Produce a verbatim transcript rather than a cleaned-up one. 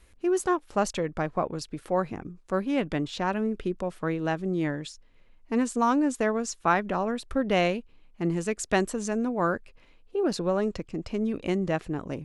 He was not flustered by what was before him, for he had been shadowing people for eleven years, and as long as there was five dollars per day and his expenses in the work, he was willing to continue indefinitely.